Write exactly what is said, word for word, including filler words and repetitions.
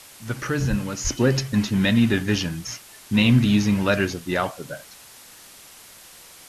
The prison was split into many divisions, named using letters of the alphabet.